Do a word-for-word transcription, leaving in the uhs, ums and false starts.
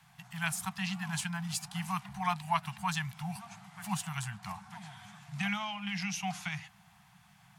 Et la stratégie des nationalistes qui votent pour la droite au troisième tour fausse le résultat. Dès lors, les jeux sont faits.